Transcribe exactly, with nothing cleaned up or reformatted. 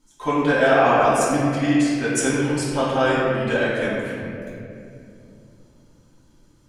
konnte er aber als Mitglied der Zentrumspartei wieder erkämpfen.